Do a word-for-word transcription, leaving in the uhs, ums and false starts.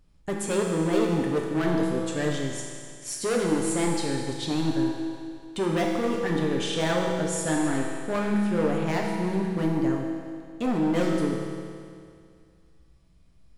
A table laden with wonderful treasures stood in the center of the chamber, directly under a shower of sunlight pouring through a half-moon window in the mildew